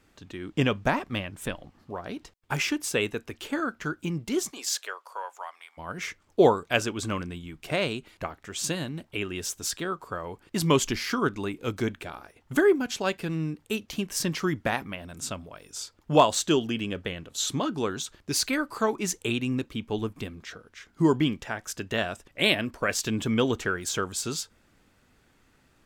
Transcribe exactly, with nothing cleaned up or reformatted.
to do in a Batman film, right? I should say that the character in Disney's Scarecrow of Romney Marsh, or as it was known in the U K, Doctor Syn, alias the Scarecrow, is most assuredly a good guy. Very much like an eighteenth century Batman in some ways. While still leading a band of smugglers, the Scarecrow is aiding the people of Dymchurch, who are being taxed to death and pressed into military services.